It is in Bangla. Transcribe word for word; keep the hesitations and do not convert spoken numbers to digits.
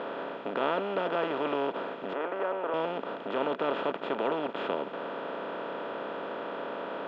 গান না গাই হলো জেলিয়ান রং জনতার সবচেয়ে বড় উৎসব।